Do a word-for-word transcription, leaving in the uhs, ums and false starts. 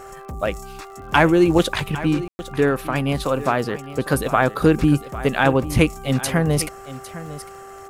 Like, I really wish I could be their financial advisor, because if I could be, then I would take and turn this